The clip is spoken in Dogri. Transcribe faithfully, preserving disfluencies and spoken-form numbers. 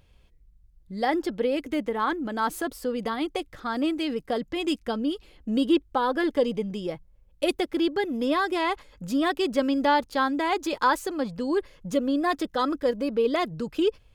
लंच ब्रेक दे दुरान मनासब सुविधाएं ते खाने दे विकल्पें दी कमी मिगी पागल करी दिंदी ऐ। एह् तकरीबन नेहा गै ऐ जि'यां के जमींदार चांह्दा ऐ जे अस मजदूर जमीना च कम्म करदे बेल्लै दुखी